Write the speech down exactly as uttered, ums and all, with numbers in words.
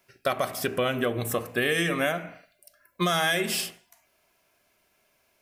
estar participando de algum sorteio, né? Mas